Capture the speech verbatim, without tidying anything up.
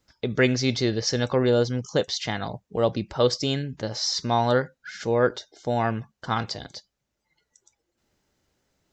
it brings you to the Cynical Realism Clips channel, where I'll be posting the smaller, short-form content.